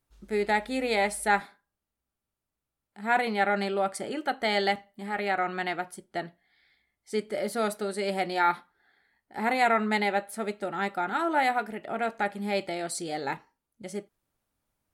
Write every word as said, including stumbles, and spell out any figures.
pyytää kirjeessä Harryn ja Ronin luokse iltateelle, ja Harry ja Ron menevät sitten, sitten suostuu siihen, ja Harry ja Ron menevät sovittuun aikaan aulaan, ja Hagrid odottaakin heitä jo siellä. Ja sitten